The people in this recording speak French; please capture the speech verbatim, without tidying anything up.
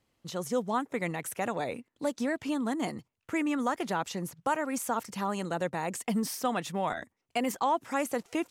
essentials you'll want for your next getaway, like European linen, premium luggage options, buttery soft Italian leather bags, and so much more. And is all priced at fifty